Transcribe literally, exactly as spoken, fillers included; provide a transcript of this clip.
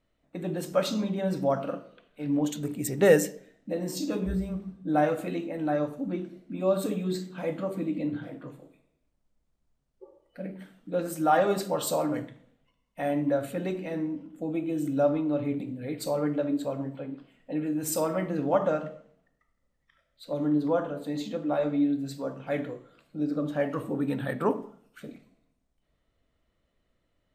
If the dispersion medium is water, in most of the cases it is, then instead of using lyophilic and lyophobic, we also use hydrophilic and hydrophobic. Correct? Because this lyo is for solvent and uh, philic and phobic is loving or hating, right? Solvent loving, solvent loving. And if the solvent is water, solvent is water, so instead of lyo we use this word hydro. So this becomes hydrophobic and hydrophilic.